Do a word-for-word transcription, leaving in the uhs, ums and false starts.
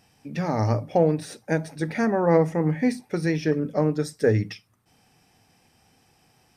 Da points at the camera from his position on the stage.